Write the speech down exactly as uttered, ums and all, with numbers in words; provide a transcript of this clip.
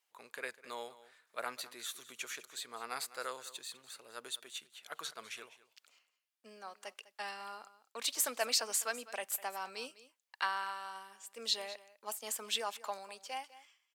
konkrétnou v rámci tej služby, čo všetko si mala na starosť, čo si musela zabezpečiť? Ako sa tam žilo? No, tak uh, určite som tam išla so svojimi predstavami a s tým, že vlastne ja som žila v komunite,